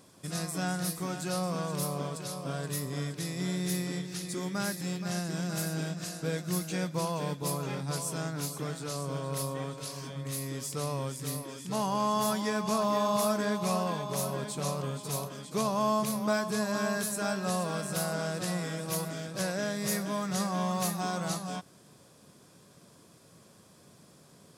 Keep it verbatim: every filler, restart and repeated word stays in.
این زن کجاست غریبی تو مدینه، بگو که بابای حسن کجاست. میسازی ما یه بارگاه با چار تا گنبد طلا زرین و ایوان ها حرم